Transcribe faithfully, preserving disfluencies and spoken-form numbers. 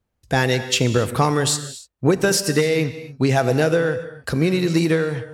Hispanic Chamber of Commerce. With us today, we have another community leader,